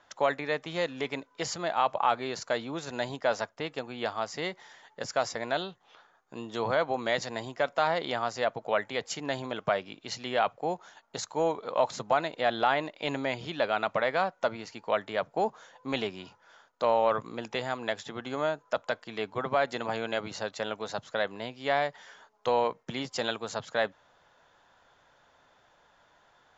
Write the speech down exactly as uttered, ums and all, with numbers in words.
Quality रहती है, लेकिन इसमें आप आगे इसका यूज़ नहीं कर सकते क्योंकि यहाँ से इसका सिग्नल जो है वो मैच नहीं करता है, यहाँ से आपको क्वालिटी अच्छी नहीं मिल पाएगी। इसलिए आपको इसको ऑक्स वन या लाइन इन में ही लगाना पड़ेगा, तभी इसकी क्वालिटी आपको मिलेगी। तो और मिलते हैं हम नेक्स्ट वीडियो में, तब तक के लिए गुड बाय। जिन भाइयों ने अभी सर चैनल को सब्सक्राइब नहीं किया है तो प्लीज़ चैनल को सब्सक्राइब